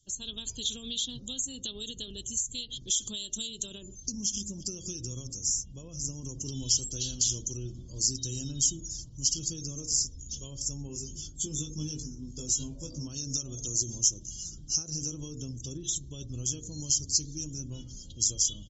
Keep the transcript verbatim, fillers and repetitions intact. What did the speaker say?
سر وقت اجرا میشه. باز دوایر دولتی است که شکایت‌هایی دارن. این مشکل که متأ خود ادارات است. با وقت زمان راپور معاشات تعیین میشه، راپور آزی تعیین نمیشه، مشکل خود ادارات است. با وقت زمان وزارت چون وزارت مالیه تصمیمات معین داره به توزیع معاشات. هر اداره باید در تاریخ باید مراجعه کنه معاشات چک بیان بده با اجرا شه.